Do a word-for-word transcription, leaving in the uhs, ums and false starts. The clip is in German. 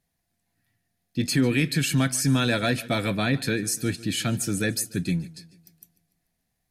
Die theoretisch maximal erreichbare Weite ist durch die Schanze selbst bedingt.